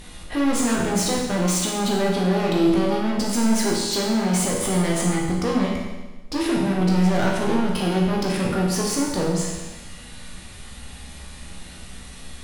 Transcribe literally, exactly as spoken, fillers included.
Who has not been struck by the strange irregularity that in a disease which generally sets in as an epidemic, different remedies are often indicated by different groups of symptoms?